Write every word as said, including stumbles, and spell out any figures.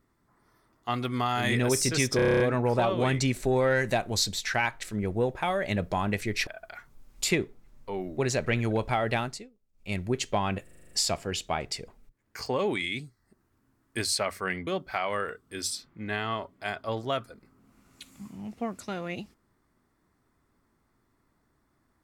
Onto my You know what to do. Go ahead and roll Chloe. That one d four that will subtract from your willpower and a bond of your choice. Two. Oh. What does that bring your willpower down to? And which bond suffers by two? Chloe is suffering. Willpower is now at eleven. Oh, poor Chloe.